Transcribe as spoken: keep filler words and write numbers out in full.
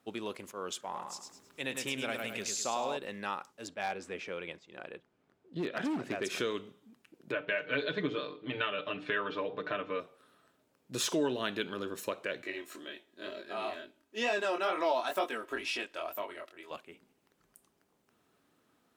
will be looking for a response in a team that I think is solid and not as bad as they showed against United. Yeah, I don't think they showed that bad. I think it was, a, I mean, not an unfair result, but kind of a, the score line didn't really reflect that game for me uh, in uh, the end. Yeah, no, not at all. I thought they were pretty shit, though. I thought we got pretty lucky.